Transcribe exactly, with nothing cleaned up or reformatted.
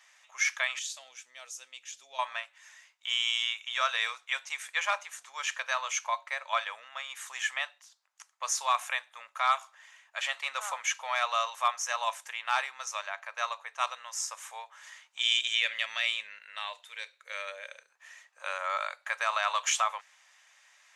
que os cães são os melhores amigos do homem. E, e olha, eu, eu, tive, eu já tive duas cadelas qualquer. Olha, uma infelizmente passou à frente de um carro. A gente ainda ah. fomos com ela, levámos ela ao veterinário, mas olha, a cadela, coitada, não se safou. E, e a minha mãe, na altura, uh, uh, a cadela, ela gostava